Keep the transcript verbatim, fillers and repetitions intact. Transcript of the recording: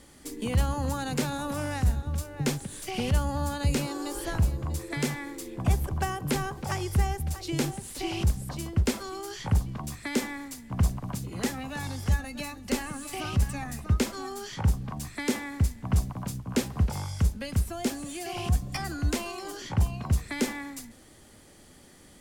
You don't wanna come around. You don't wanna give me some. It's about time how you taste the juice. Taste you. Everybody's gotta get down sometime. Between you and me.